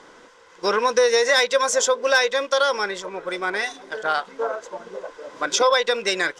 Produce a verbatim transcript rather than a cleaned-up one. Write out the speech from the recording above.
গরুর মধ্যে যে যে আইটেম আছে সবগুলো আইটেম তারা মানে সম পরিমাণে একটা মানে সব আইটেম দেয় না আর কি।